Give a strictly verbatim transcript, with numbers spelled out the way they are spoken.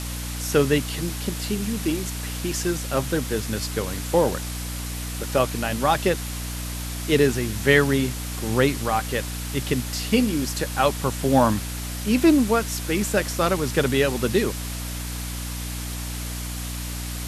so they can continue these pieces of their business going forward. The Falcon nine rocket, it is a very great rocket. It continues to outperform even what SpaceX thought it was going to be able to do.